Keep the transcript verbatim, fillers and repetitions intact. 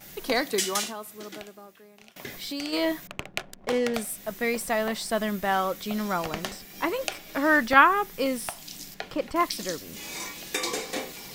The character, do you want to tell us a little bit about Granny? She is a very stylish Southern belle, Gena Rowland. I think her job is taxidermy.